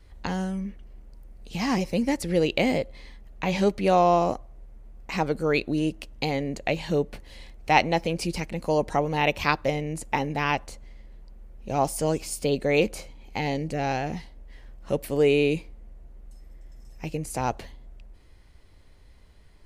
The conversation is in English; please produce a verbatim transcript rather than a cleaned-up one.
Um, yeah, I think that's really it. I hope y'all have a great week, and I hope that nothing too technical or problematic happens, and that y'all still stay great, and uh, hopefully I can stop